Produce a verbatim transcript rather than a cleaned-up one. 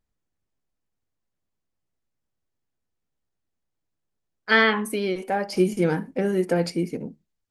Ah, sí, estaba chidísima. Eso sí estaba chidísimo.